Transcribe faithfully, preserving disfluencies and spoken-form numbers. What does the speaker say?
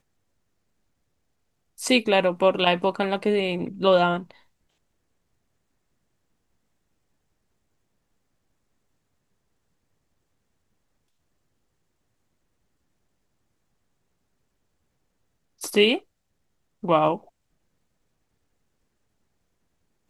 Sí, claro, por la época en la que lo daban. Sí, wow.